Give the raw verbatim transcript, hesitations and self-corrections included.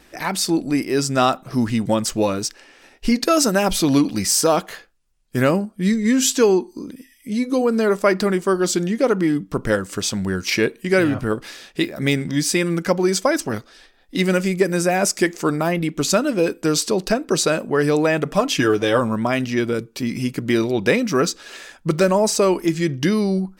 absolutely is not who he once was. He doesn't absolutely suck. You know, you, you still, you go in there to fight Tony Ferguson, you got to be prepared for some weird shit. You got to yeah. be prepared. He, I mean, we've seen in a couple of these fights where even if he's getting his ass kicked for ninety percent of it, there's still ten percent where he'll land a punch here or there and remind you that he, he could be a little dangerous. But then also, if you do